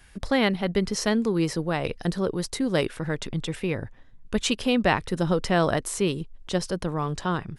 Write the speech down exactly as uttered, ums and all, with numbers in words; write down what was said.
The plan had been to send Louise away until it was too late for her to interfere, but she came back to the hotel at C just at the wrong time.